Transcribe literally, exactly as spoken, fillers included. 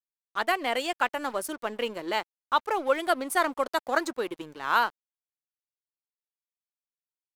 அதான் நிறைய கட்டணம் வசூல் பண்றீங்கல்ல, அப்புறம் ஒழுங்கா மின்சாரம் கொடுத்தா குறைஞ்சு போயிடுவீங்களா?